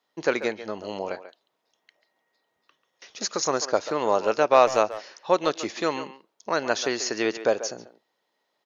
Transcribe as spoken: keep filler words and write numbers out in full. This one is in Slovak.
inteligentnom humore. Československá filmová databáza hodnotí film len na šesťdesiatdeväť percent.